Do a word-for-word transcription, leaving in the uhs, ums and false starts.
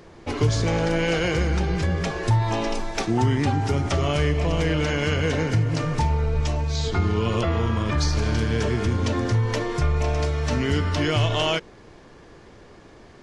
Kuinka kaipailen sua omakseen nyt ja aina.